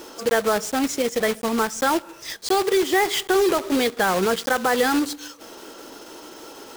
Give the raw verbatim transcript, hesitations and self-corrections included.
Graduação em Ciência da Informação, sobre gestão documental. Nós trabalhamos